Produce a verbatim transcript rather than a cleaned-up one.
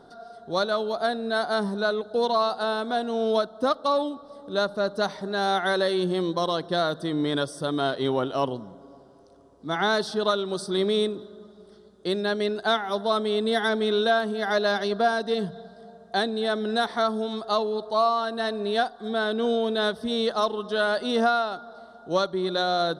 ولو أن أهل القرى آمنوا واتقوا لفتحنا عليهم بركات من السماء والأرض. معاشر المسلمين، إن من أعظم نعم الله على عباده أن يمنحهم أوطاناً يأمنون في أرجائها وبلاد